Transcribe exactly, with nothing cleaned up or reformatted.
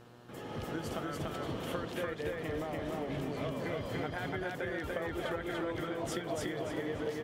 This time, this time first day, first day came out. Came out. Oh, good, good. I'm happy I'm that they felt this record. It seems like it.